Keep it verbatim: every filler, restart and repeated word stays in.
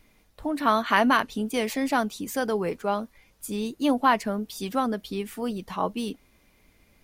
通常海马凭借身上体色的伪装及硬化成皮状的皮肤以逃避。